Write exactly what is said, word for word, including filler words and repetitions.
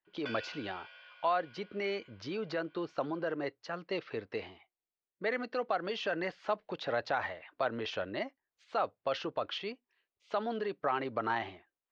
की मछलियां और जितने जीव जंतु समुद्र में चलते फिरते हैं। मेरे मित्रों, परमेश्वर ने सब कुछ रचा है। परमेश्वर ने सब पशु पक्षी, समुद्री प्राणी बनाए हैं।